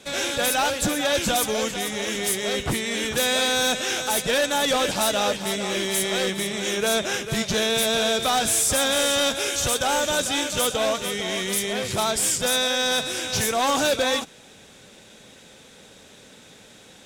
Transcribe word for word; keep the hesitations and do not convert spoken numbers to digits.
دلم توی جوونی پیره اگه نیاد حرم میمیره دیگه بسته شدم از این جدایی خسته کی راه بین